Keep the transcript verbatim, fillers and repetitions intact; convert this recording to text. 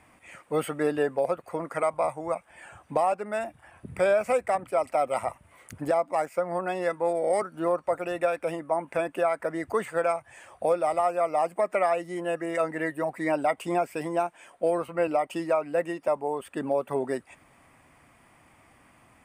उस वेले बहुत खून खराबा हुआ। बाद में फिर ऐसा ही काम चलता रहा। जब पाकिस्तान नहीं है वो और जोर पकड़े गए, कहीं बम फेंका, कभी कुछ करा। और लाला लाजपत राय जी ने भी अंग्रेज़ों की लाठियाँ सहियाँ और उसमें लाठी जब लगी तब वो उसकी मौत हो गई।